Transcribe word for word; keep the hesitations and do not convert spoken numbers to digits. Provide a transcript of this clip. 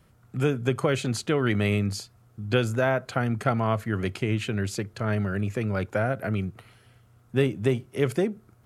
The the question still remains, does that time come off your vacation or sick time or anything like that? I mean, they they if they